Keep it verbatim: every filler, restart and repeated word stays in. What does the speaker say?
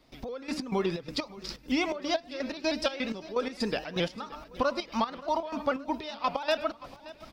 പോലീസിന് മൊഴി ലഭിച്ചു. ഈ മൊഴിയെ കേന്ദ്രീകരിച്ചായിരുന്നു പോലീസിന്റെ അന്വേഷണം. പ്രതി മനഃപൂർവ്വം പെൺകുട്ടിയെ അപായപ്പെടുത്തി